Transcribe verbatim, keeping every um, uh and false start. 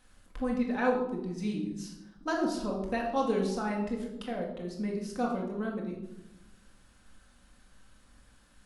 pointed out the disease, let us hope that other scientific characters may discover the remedy.